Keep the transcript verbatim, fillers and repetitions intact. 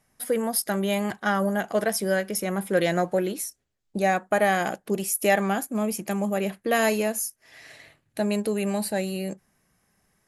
fuimos también a una otra ciudad que se llama Florianópolis, ya para turistear más, ¿no? Visitamos varias playas, también tuvimos ahí